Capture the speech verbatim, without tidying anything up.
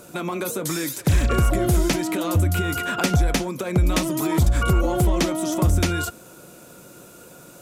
Der Mangas erblickt. Es gibt für dich Karate-Kick, ein Jab und deine Nase bricht. Du Opfer, rappst so schwachsinnig.